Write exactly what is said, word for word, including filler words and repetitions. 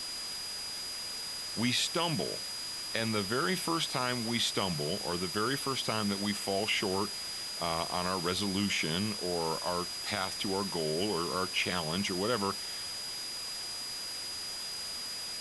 We stumble. And the very first time we stumble, or the very first time that we fall short uh, on our resolution or our path to our goal or our challenge or whatever,